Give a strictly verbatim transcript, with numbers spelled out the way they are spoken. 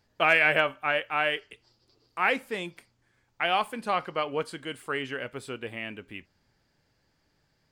I, I have I I I think I often talk about what's a good Frasier episode to hand to people.